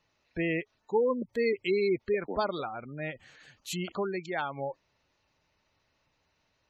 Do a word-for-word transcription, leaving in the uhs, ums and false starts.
Conte, e per parlarne ci colleghiamo